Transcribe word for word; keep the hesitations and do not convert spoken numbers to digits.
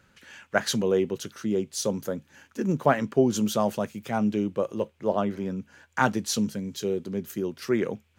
Wrexham were able to create something. Didn't quite impose himself like he can do, but looked lively and added something to the midfield trio.